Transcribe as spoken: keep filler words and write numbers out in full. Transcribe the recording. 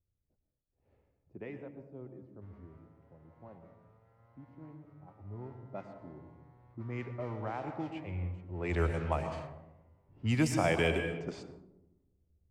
Today's episode is from June twenty twenty, featuring Arnaud Bascoul, who made a radical change later in life. He decided to